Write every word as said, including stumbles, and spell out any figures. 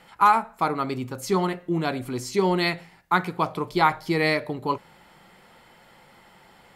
a fare una meditazione, una riflessione, anche quattro chiacchiere con qualcuno.